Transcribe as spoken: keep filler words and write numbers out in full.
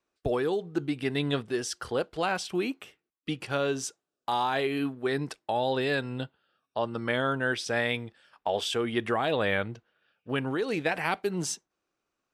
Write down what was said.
spoiled the beginning of this clip last week because I went all in on the Mariner saying, I'll show you dry land, when really that happens